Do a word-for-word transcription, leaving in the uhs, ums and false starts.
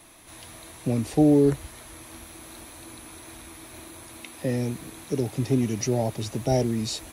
one four, and it'll continue to drop as the batteries